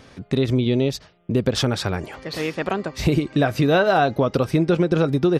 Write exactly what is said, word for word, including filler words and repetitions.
tres millones de personas al año. Que se dice pronto. Sí, la ciudad a cuatrocientos metros de altitud